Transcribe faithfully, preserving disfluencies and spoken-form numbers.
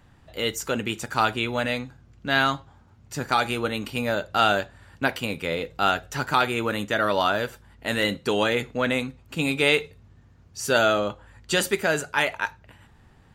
it's going to be Takagi winning now. Takagi winning King of, uh, not King of Gate, uh, Takagi winning Dead or Alive, and then Doi winning King of Gate. So, just because I, I